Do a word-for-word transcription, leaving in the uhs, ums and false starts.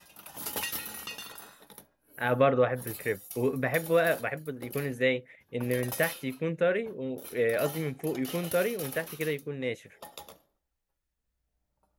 انا برضه بحب الكريب، وبحبه بقى بحبه يكون ازاي، ان من تحت يكون طري و- آه، قصدي من فوق يكون طري ومن تحت كده يكون ناشف.